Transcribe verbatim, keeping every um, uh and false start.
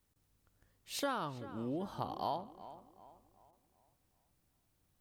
上午好。